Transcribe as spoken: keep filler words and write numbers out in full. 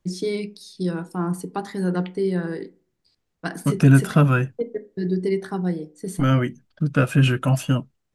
métier qui, euh, enfin, c'est pas très adapté. euh, bah, Au c'est c'est pas télétravail. adapté de télétravailler, c'est ça. Ben oui, tout à fait, je confirme.